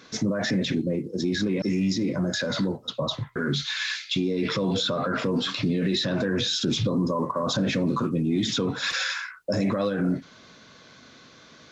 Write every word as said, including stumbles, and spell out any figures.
the vaccine should be made as easily, easy and accessible as possible. There's G A clubs, soccer clubs, community centres, there's buildings all across Inishowen that could have been used. So I think rather than